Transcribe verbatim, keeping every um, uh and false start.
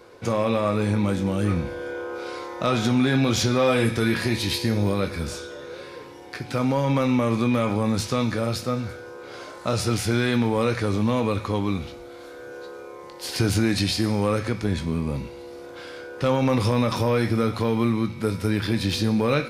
ताला अलैहिम अजमाइन। از جمله مرشدای طریقه چشتی مبارک است که تماما مردم افغانستان که هستند از سلسله مبارک از اونا بر کابل سلسله چشتی مبارک پیش بردن. تماما خانقاهایی که در کابل بود در طریقه چشتی مبارک